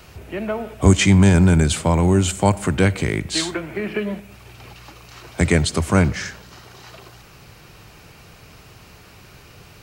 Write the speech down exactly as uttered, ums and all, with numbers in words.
Ho Chi Minh and his followers fought for decades against the French.